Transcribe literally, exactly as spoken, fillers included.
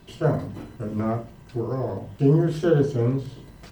some, but not for all. Senior citizens